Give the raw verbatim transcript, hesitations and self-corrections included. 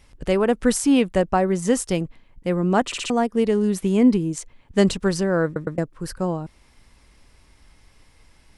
but they would have perceived that by resisting, they were much more likely to lose the Indies than to preserve Guipúzcoa.